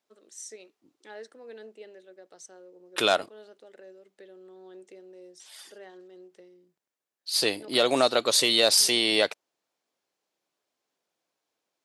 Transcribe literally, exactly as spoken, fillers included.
Sí, a veces como que no entiendes lo que ha pasado, como que pasan Claro, cosas a tu alrededor, pero no entiendes realmente. sí. No ¿Y alguna puedes. otra cosilla Mm. así